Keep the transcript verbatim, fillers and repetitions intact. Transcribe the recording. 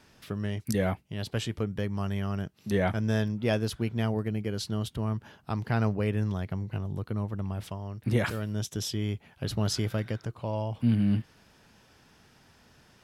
for me. Yeah. You know, especially putting big money on it. Yeah. And then, yeah, this week now we're going to get a snowstorm. I'm kind of waiting, like I'm kind of looking over to my phone yeah. during this to see. I just want to see if I get the call. Mm-hmm.